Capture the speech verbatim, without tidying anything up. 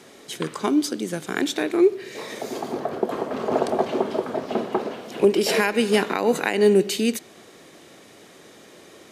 Willkommen zu dieser Veranstaltung. Und ich habe hier auch eine Notiz